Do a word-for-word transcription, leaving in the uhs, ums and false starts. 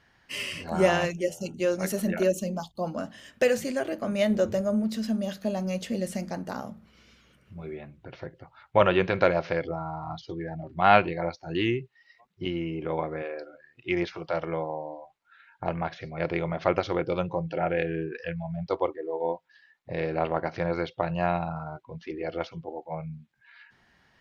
Ya, Ya, ya sé, yo en ese exacto, ya. sentido soy más cómoda. Pero sí lo recomiendo. Tengo muchos amigos que lo han hecho y les ha encantado. Muy bien, perfecto. Bueno, yo intentaré hacer la subida normal, llegar hasta allí y luego a ver y disfrutarlo al máximo. Ya te digo, me falta sobre todo encontrar el, el momento porque luego eh, las vacaciones de España conciliarlas un poco